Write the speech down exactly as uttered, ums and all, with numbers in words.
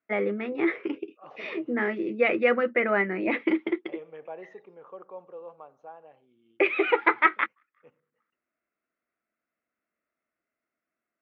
La limeña. No, ya ya muy peruano ya. Me me parece que mejor compro dos manzanas y